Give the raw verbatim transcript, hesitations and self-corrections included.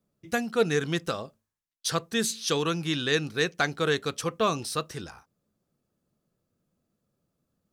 ପିତାଙ୍କ ନିର୍ମିତ ଛତିଶ ଚୌରଙ୍ଗୀ ଲେନ୍‌ରେ ତାଙ୍କର ଏକ ଛୋଟ ଅଂଶ ଥିଲା।